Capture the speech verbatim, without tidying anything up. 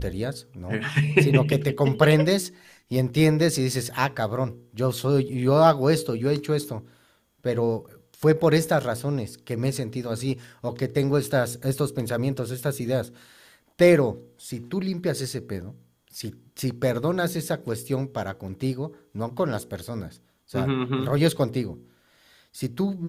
tonterías, ¿no? Sino que te comprendes y entiendes y dices, ah, cabrón, yo soy, yo hago esto, yo he hecho esto, pero fue por estas razones que me he sentido así, o que tengo estas, estos pensamientos, estas ideas. Pero si tú limpias ese pedo, si, si perdonas esa cuestión para contigo, no con las personas, o sea, uh-huh. el rollo es contigo. Si tú